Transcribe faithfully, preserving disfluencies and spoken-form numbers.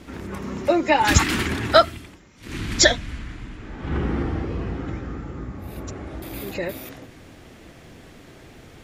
Oh god. Oh. Okay.